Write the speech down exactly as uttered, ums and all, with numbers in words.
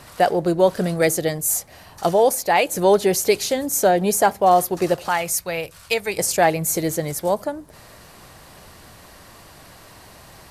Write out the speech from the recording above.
that will be welcoming residents of all states, of all jurisdictions. So New South Wales will be the place where every Australian citizen is welcome.